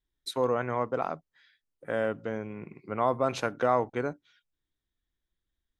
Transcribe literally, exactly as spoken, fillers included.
صوره يعني وهو بيلعب. آه، بن... بنقعد بقى نشجعه وكده.